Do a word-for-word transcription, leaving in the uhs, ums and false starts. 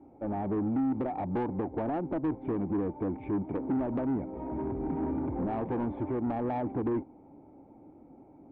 La nave Libra, a bordo quaranta persone dirette al centro in Albania. L'auto non si ferma all'alto dei